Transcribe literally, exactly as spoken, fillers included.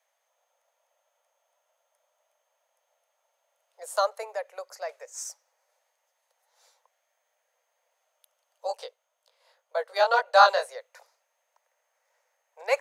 is something that looks like this. Okay, but we are not done as yet. Next